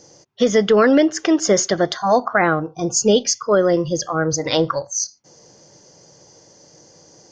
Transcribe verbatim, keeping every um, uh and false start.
His adornments consist of a tall crown and snakes coiling his arms and ankles.